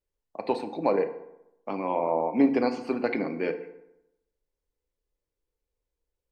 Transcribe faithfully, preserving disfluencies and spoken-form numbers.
あとそこまで、あのーメンテナンスするだけなんで、